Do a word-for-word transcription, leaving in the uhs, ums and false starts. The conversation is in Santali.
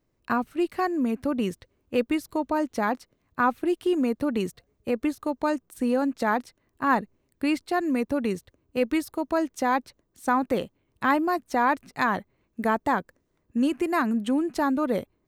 African Methodist episcopal church, African Methodist episcopal Zion church ᱟᱨ ᱠᱨᱤᱥᱪᱟᱱ ᱢᱮᱛᱷᱚᱰᱤᱥᱴ ᱮᱯᱤᱥᱠᱳᱯᱚᱞ ᱪᱟᱨᱪ ᱥᱟᱣᱛᱮ ᱟᱭᱢᱟ ᱪᱟᱨᱪ ᱟᱨ ᱜᱟᱸᱛᱟᱠ ᱱᱤᱛ ᱮᱱᱟᱝ ᱡᱩᱱ ᱪᱟᱸᱫᱳ ᱨᱮ